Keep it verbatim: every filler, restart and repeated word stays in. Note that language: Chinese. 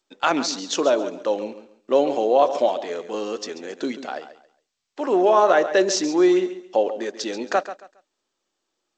暗时出来运动，拢互我看到无情的对待。不如我来展身为互热情甲